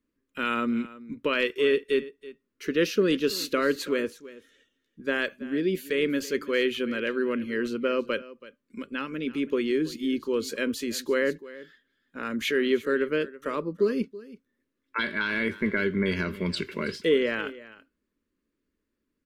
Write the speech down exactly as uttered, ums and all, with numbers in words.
Um, but it, it, it traditionally just starts with that really famous equation that everyone hears about, but not many people use, E equals mc squared. I'm sure you've heard of it, probably. I, I think I may have once or twice. Yeah.